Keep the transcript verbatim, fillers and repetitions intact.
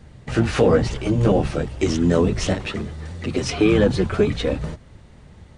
Bedford Forest in Norfolk is no exception, because here lives a creature